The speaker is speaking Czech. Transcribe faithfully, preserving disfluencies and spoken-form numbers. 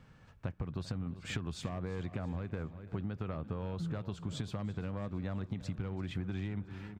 Tak proto jsem šel do Slávie, říkám, hejte, pojďme to dát, to, já to zkusím s vámi trénovat, udělám letní přípravu, když vydržím,